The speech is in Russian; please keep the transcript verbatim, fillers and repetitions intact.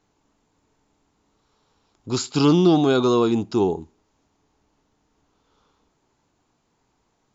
гастроном моя голова винтом